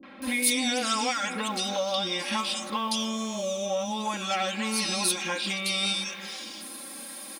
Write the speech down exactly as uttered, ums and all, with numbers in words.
فيها وعد الله حقا وهو العزيز الحكيم.